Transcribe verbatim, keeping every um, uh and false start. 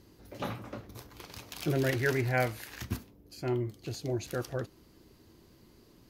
And then right here we have some just more spare parts.